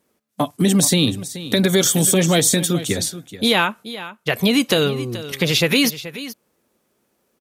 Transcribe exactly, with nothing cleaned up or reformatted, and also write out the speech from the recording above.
Oh, mesmo assim, mesmo assim, tem de haver soluções mais decentes do que essa. E há, já tinha dito, as queixas disso.